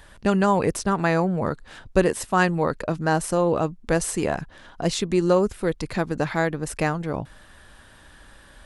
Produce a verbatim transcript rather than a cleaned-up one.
No, no, it's not my own work, but it's fine work of Massot of Brescia. I should be loath for it to cover the heart of a scoundrel.